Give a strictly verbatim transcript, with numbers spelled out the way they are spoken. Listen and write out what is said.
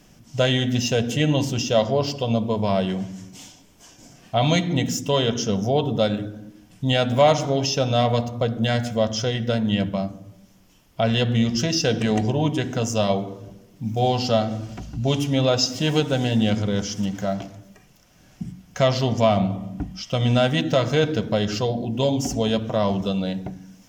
даю десятину з усяго, що набываю. А мытнік, стоячы воддаль, не адважваўся нават падняць вачэй да неба, але, б'ючы сябе ў грудзі, казаў: «Божа, будь міласцівы да мяне грэшніка». Кажу вам, што менавіта гэты пайшоў у дом свой апраўданы,